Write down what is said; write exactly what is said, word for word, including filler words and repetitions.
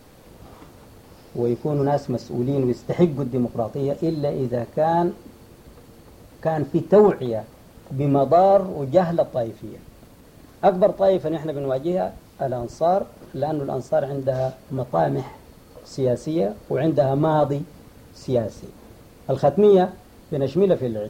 ويكونوا ناس مسؤولين ويستحقوا الديمقراطية إلا إذا كان كان في توعية بمضار وجهل الطائفية. أكبر طائفة نحن بنواجهها الأنصار، لأن الأنصار عندها مطامح سياسية وعندها ماضي سياسي. الختمية بنشملها في العلم،